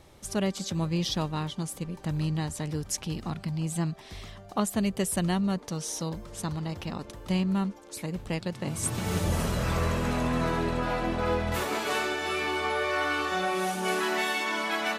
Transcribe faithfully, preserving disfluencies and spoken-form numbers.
Sto reći ćemo više o važnosti vitamina za ljudski organizam. Ostanite sa nama, to su samo neke od tema. Slijedi pregled vesti.